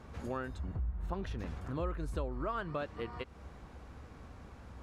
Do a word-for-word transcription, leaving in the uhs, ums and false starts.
weren't functioning. The motor can still run, but it, it